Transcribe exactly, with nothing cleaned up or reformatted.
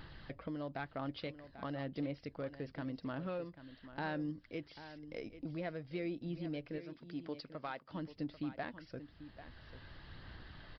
a criminal background check on a domestic worker who's come into my home. Um, it's we have a very easy mechanism for people to provide constant feedback. So